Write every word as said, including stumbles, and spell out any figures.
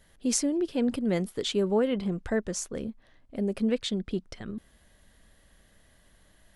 He soon became convinced that she avoided him purposely, and the conviction piqued him.